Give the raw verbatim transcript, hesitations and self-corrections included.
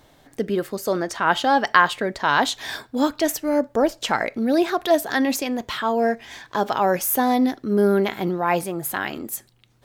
The beautiful soul Natasha of AstroTosh walked us through our birth chart and really helped us understand the power of our sun, moon, and rising signs.